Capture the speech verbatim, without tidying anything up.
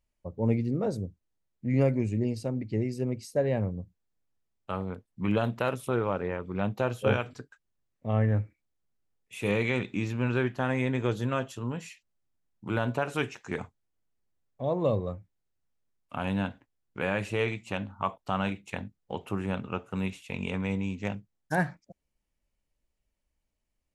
Bak ona gidilmez mi? Dünya gözüyle insan bir kere izlemek ister yani onu. Tabii. Bülent Ersoy var ya. Bülent Ersoy Of. artık Aynen. şeye gel. İzmir'de bir tane yeni gazino açılmış. Bülent Ersoy çıkıyor. Allah Allah. Aynen. Veya şeye gideceksin. Haktan'a gideceksin. Oturacaksın. Rakını içeceksin. Yemeğini yiyeceksin. Heh,